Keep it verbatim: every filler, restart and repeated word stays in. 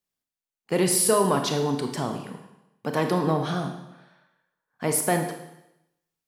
There is so much I want to tell you, but I don't know how. I spent